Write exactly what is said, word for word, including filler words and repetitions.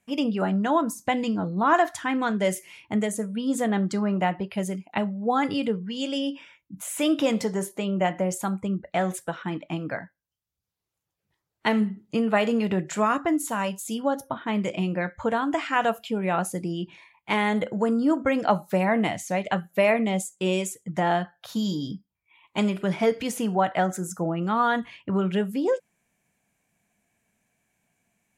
you. I know I'm spending a lot of time on this, and there's a reason I'm doing that, because it, I want you to really sink into this thing that there's something else behind anger. I'm inviting you to drop inside, see what's behind the anger, put on the hat of curiosity. And when you bring awareness, right, awareness is the key, and it will help you see what else is going on. It will reveal